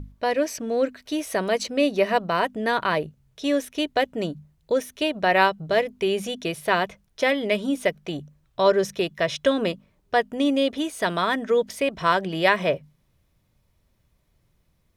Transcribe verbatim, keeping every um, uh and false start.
पर उस मूर्ख की समझ में यह बात न आई, कि उसकी पत्नी, उसके बरा बर तेज़ी के साथ चल नहीं सकती, और उसके कष्टों में, पत्नी ने भी समान रूप से भाग लिया है।